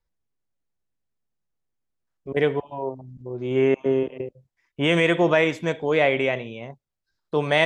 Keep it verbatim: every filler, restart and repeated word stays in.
मेरे को ये ये मेरे को भाई इसमें कोई आइडिया नहीं है। तो मैं